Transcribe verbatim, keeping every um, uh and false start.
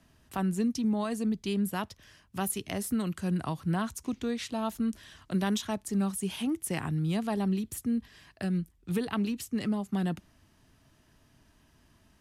Wann sind die Mäuse mit dem satt, was sie essen und können auch nachts gut durchschlafen? Und dann schreibt sie noch, sie hängt sehr an mir, weil am liebsten, ähm, will am liebsten immer auf meiner